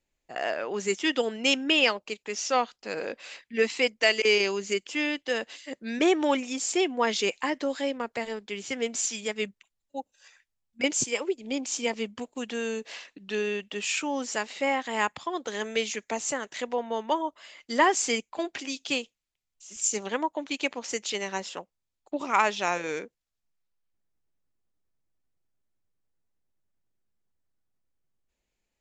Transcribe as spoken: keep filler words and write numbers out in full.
Heu, aux études, on aimait en quelque sorte, heu, le fait d'aller aux études, heu, même au lycée, moi j'ai adoré ma période de lycée, même s'il y avait beaucoup même s'il y a oui, même s'il y avait beaucoup de de de choses à faire et à apprendre, mais je passais un très bon moment. Là, c'est compliqué. C'est c'est vraiment compliqué pour cette génération. Courage à eux.